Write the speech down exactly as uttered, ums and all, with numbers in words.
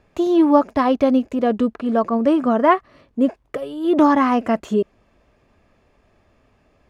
ती युवक टाइटानिकतिर डुब्की लगाउँदै गर्दा निकै डराएका थिए।